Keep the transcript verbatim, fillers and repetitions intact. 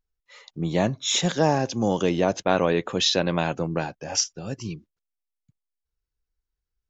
میگن چقدر موقعیت برای کشتن مردم رو از دست دادیم.